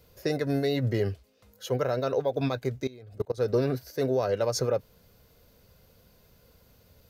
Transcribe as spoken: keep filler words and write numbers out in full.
think maybe swi nga rhanga ni u va ku maketeni because I don't think wa hi lava se